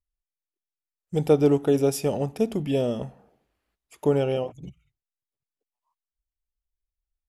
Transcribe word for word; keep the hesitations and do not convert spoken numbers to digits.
Mais t'as des localisations en tête ou bien tu connais rien?